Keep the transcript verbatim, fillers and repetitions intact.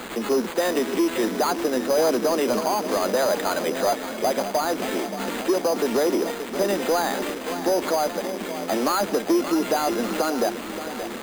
includes standard features Datsun and Toyota don't even offer on their economy truck, like a five-speed, steel-belted radio, tinted glass, full carpeting, and Mazda B two thousand Sundown.